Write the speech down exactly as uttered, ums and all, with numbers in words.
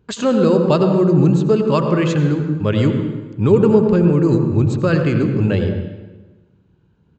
రాష్ట్రంలో పదమూడు మున్సిపల్ కార్పొరేషన్లు మరియు నూట ముప్పై మూడు మున్సిపాలిటీలు ఉన్నాయి.